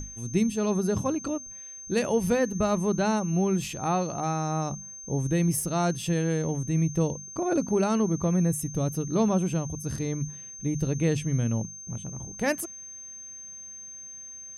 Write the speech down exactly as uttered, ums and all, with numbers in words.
העובדים שלו, וזה יכול לקרות לעובד בעבודה מול שאר העובדי משרד שעובדים איתו. קורה לכולנו בכל מיני סיטואציות, לא משהו שאנחנו צריכים להתרגש ממנו. מה שאנחנו כן צריכים